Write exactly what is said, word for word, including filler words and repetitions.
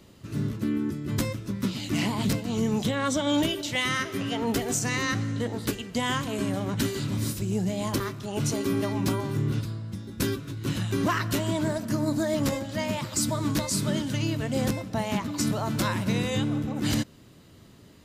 am constantly trying to silently dying. I feel that I can't take no more. Why can't a good thing last? Why must we leave it in the past? But my head